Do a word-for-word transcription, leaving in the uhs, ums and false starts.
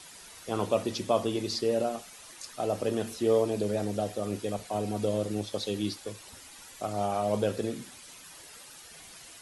che hanno partecipato ieri sera alla premiazione, dove hanno dato anche la Palma d'Oro, non so se hai visto, a Robert